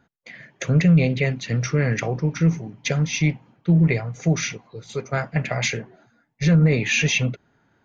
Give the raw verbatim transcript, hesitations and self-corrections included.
崇祯年间曾出任饶州知府、江西都量副使和四川按察使，任内施行